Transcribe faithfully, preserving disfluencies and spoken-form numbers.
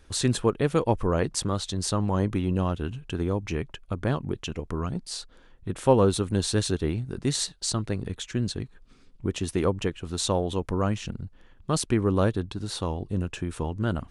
Since whatever operates must in some way be united to the object about which it operates, it follows of necessity that this something extrinsic, which is the object of the soul's operation, must be related to the soul in a twofold manner.